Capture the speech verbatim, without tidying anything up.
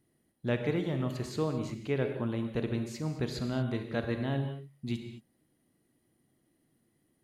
La querella no cesó ni siquiera con la intervención personal del cardenal G.